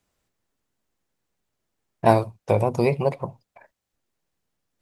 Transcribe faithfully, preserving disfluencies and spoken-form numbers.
À, từ đó tôi ghét nít luôn.